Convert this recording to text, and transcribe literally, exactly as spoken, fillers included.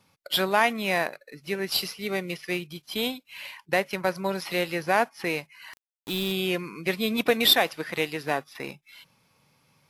желание сделать счастливыми своих детей, дать им возможность реализации и, вернее, не помешать в их реализации.